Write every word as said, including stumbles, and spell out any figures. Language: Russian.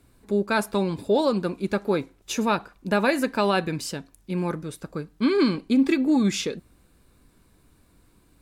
Паука с Томом Холландом и такой: чувак, давай заколлабимся. И Морбиус такой: ммм, интригующе.